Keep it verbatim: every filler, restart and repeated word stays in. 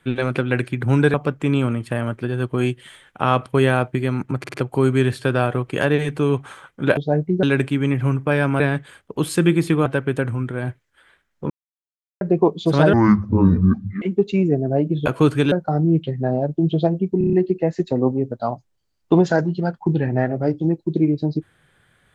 मतलब लड़की ढूंढ रहे, आपत्ति नहीं होनी चाहिए। मतलब जैसे कोई आपको या आप ही के मतलब कोई भी रिश्तेदार हो कि अरे ये तो ल- सोसाइटी का। लड़की भी नहीं ढूंढ पाया हमारे यहाँ, तो उससे भी किसी को आता पिता ढूंढ रहे हैं। तो देखो समझ रहे सोसाइटी एक तो चीज है ना भाई कि हो? खुद के लिए। सोसाइटी का काम ही कहना है यार, तुम सोसाइटी को लेके कैसे चलोगे ये बताओ। तुम्हें शादी के बाद खुद रहना है ना भाई, तुम्हें खुद रिलेशनशिप